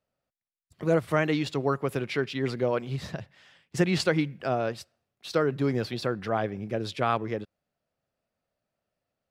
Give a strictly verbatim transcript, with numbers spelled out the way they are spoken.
We got a friend I used to work with at a church years ago, and he said he, said he, start, he uh, started doing this when he started driving. He got his job where he had